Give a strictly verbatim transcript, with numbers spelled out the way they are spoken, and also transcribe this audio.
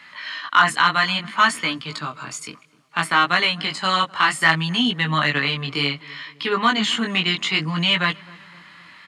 از اولین فصل این کتاب هستیم. فصل اول این کتاب پس زمینه‌ای به ما ارائه میده که به ما نشون میده چگونه و